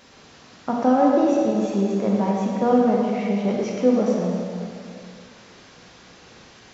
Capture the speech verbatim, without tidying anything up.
Authorities insist that bicycle registration is cumbersome.